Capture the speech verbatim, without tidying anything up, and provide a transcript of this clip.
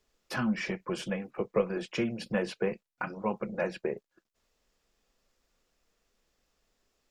Township was named for brothers James Nesbitt and Robert Nesbitt.